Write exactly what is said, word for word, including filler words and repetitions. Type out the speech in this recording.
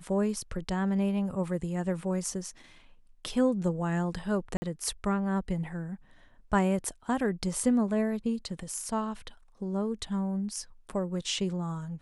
voice predominating over the other voices killed the wild hope that had sprung up in her by its utter dissimilarity to the soft, low tones for which she longed.